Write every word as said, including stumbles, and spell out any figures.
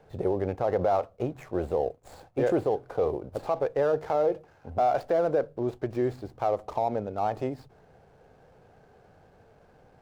Today we're going to talk about H results, H yeah. result codes. A type of error code, mm-hmm. uh, a standard that was produced as part of COM in the nineties.